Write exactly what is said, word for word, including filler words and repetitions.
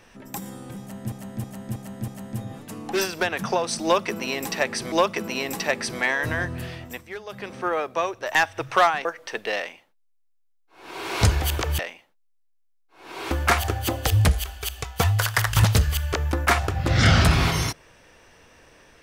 This has been a close look at the Intex look at the Intex Mariner, and if you're looking for a boat that half the price today.